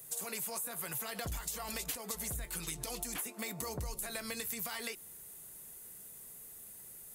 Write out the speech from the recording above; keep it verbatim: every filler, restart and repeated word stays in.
twenty-four seven, fly the packs round, make dough every second. We don't do tick, mate, bro, bro, tell him in if he violate.